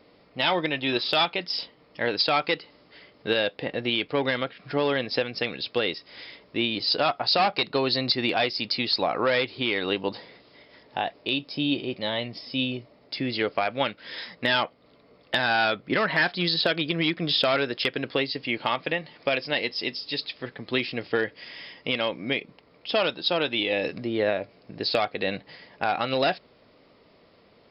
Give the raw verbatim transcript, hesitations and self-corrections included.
Now we're going to do the sockets, or the socket, the the program controller, and the seven segment displays. The so socket goes into the I C two slot right here, labeled uh, A T eight nine C two zero five one. Now, uh, you don't have to use the socket. You can you can just solder the chip into place if you're confident, but it's not. It's it's just for completion of for, you know, solder the solder the uh, the uh, the socket in. Uh, on the left